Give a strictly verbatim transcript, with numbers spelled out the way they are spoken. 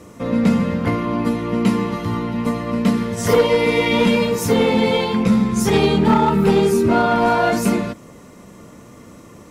Sing, sing, sing of His mercy.